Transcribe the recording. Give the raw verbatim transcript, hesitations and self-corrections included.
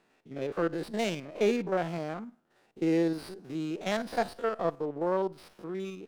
You may have heard this name. Abraham is the ancestor of the world's three